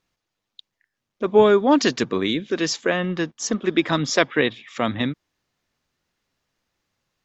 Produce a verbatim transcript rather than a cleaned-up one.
The boy wanted to believe that his friend had simply become separated from him.